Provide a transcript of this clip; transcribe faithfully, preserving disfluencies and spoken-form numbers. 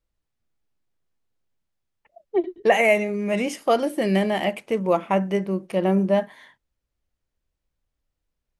لا يعني ماليش خالص ان انا اكتب واحدد والكلام ده.